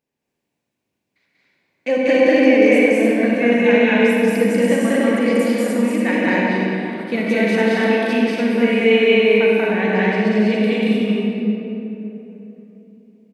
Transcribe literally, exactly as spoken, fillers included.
Eu tenho interesse assim pra viajar uns três vezes por semana, mas tem responsabilidade, porque aqui a gente tem que fazer faculdade de engenharia química.